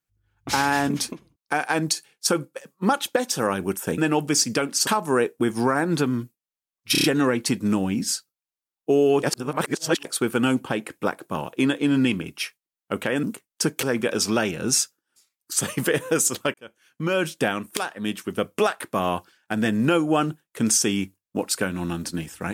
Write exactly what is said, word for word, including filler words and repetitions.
And and so much better, I would think. And then obviously don't cover it with random generated noise or with an opaque black bar in, a, in an image. Okay, and to save it as layers, save it as like a merged down flat image with a black bar, and then no one can see what's going on underneath, right?